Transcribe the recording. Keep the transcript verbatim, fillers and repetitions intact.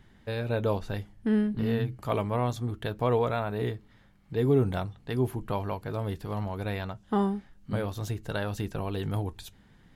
rädda av sig. Mm. Det, kolla med de som gjort det ett par år. Det, det går undan. Det går fort avlakat. De vet ju vad de har grejerna. Ja. Men jag som sitter där, jag sitter och håller i med hårt.